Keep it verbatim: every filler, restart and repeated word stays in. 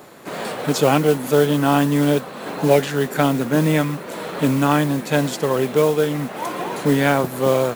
It's a one hundred thirty-nine unit luxury condominium in nine and ten story building. We have uh,